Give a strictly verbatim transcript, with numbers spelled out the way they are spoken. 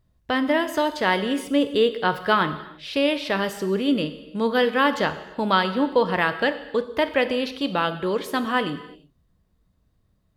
पंद्रह सौ चालीस में एक अफ़गान, शेर शाह सूरी ने मुग़ल राजा हुमायूँ को हराकर उत्तर प्रदेश की बागडोर संभाली।